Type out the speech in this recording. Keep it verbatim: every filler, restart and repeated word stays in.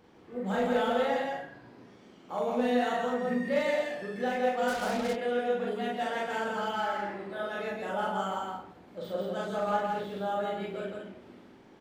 भाई आवे अब हमें अपन जुटे जुटला के बाद भाई देखने लगे बढ़िया कलाकार बा जुटने लगे कला बा तो स्वच्छता समाज के चुनाव जी पर